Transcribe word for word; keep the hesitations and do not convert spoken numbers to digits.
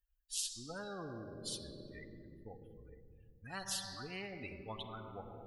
Slow, said Dick thoughtfully. That's really what I want.